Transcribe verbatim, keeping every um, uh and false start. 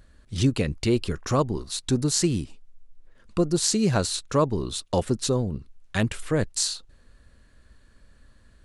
You can take your troubles to the sea, but the sea has troubles of its own and frets.